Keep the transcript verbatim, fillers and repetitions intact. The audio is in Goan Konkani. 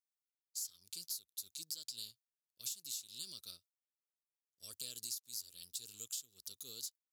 सामकें चकचकीत जातलें अशें दिशिल्लें म्हाका. ओट्यार दिसपी झऱ्यांचेर लक्ष वतकच